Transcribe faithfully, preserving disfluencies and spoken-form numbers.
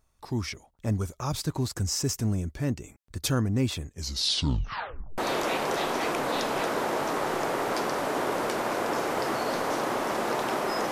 crucial. And with obstacles consistently impending, determination is essential.